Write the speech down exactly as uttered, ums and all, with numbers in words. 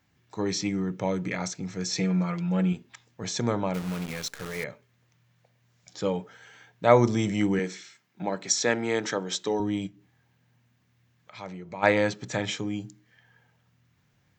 Corey Seager would probably be asking for the same amount of money or similar amount of money as Correa. So that would leave you with Marcus Semien, Trevor Story, Javier Baez potentially.